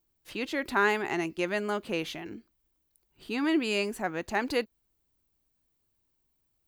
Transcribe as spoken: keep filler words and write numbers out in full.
future time, and a given location. Human beings have attempted